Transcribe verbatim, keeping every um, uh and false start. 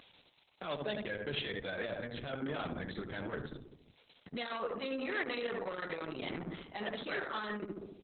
Oh, thank you. I appreciate that. Yeah, thanks for having me on. Thanks for the kind words. Now, you're a native Oregonian, and here on